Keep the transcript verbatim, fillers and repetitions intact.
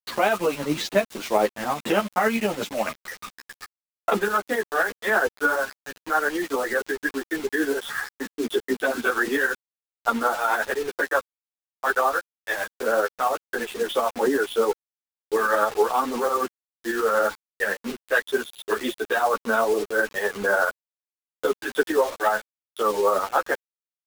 traveling in East Texas right now. Tim, how are you doing this morning? I'm doing okay, right? Yeah, it's uh, it's not unusual, I guess. We seem to do this a few times every year. I'm uh, heading to pick up our daughter at uh, college, finishing her sophomore year. So we're uh, we're on the road to uh, yeah, East Texas. We're east of Dallas now a little bit, and uh, so it's a few hour drive. So uh, okay,